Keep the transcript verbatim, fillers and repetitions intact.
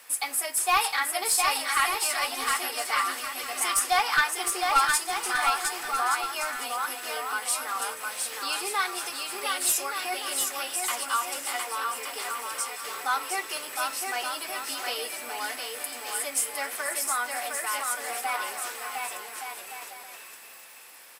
And so today I'm going to show you how to get ready to take a bath. So today I'm going to be washing my long-haired guinea pig Marshmallow. You do not need to use short-haired guinea pigs as often as long-haired guinea pigs. Long-haired guinea pigs might need to be bathed more since their fur's longer and bad for their bedding.